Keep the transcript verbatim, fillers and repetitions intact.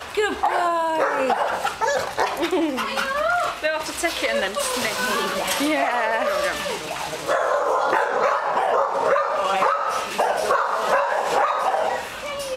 Good boy. They'll have to take it and then sniff. Yeah.